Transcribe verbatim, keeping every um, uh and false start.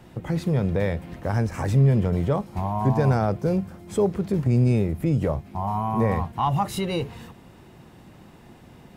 팔십 년대, 그러니까 한 사십 년 전이죠. 아. 그때 나왔던 소프트 비닐 피규어. 아, 네. 아 확실히